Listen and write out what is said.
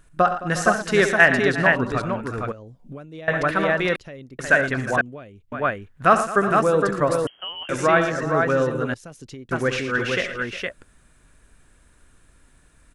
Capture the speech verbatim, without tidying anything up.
But necessity of end is not repugnant to the will, when the end cannot be attained except in one way. Thus from the will to cross the sea arises in the will the necessity to wish for a ship.